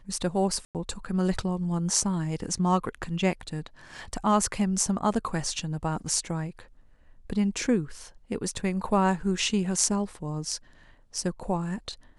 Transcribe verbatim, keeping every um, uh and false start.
Mister Horsfall took him a little on one side, as Margaret conjectured, to ask him some other question about the strike, but in truth it was to inquire who she herself was, so quiet